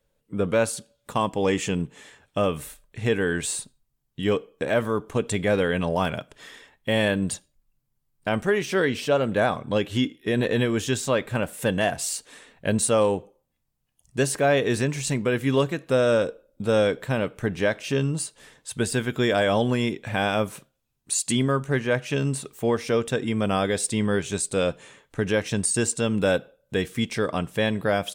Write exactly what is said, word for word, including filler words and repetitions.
the best compilation of hitters you'll ever put together in a lineup. And I'm pretty sure he shut him down. Like he, and, and it was just like kind of finesse. And so this guy is interesting, but if you look at the, the kind of projections specifically, I only have Steamer projections for Shota Imanaga. Steamer is just a projection system that they feature on Fangraphs.